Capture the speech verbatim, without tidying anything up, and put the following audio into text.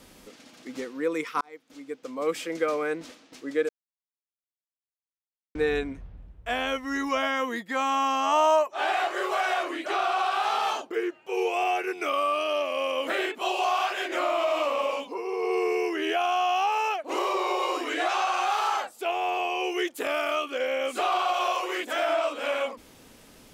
We get really hyped, we get the motion going, we get it, and then everywhere we go, everywhere we go, people want to know, people want to know who we are, who we are, so we tell them, so we tell them.